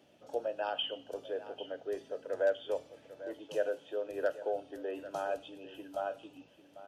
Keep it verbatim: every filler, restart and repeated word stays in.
come nasce un progetto come questo, attraverso le dichiarazioni, i racconti, le immagini, i filmati di